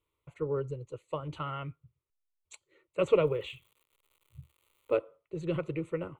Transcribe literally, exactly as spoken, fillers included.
afterwards, and it's a fun time. That's what I wish. But this is going to have to do for now.